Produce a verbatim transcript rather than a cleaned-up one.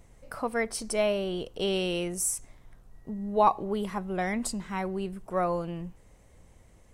Cover today is what we have learned and how we've grown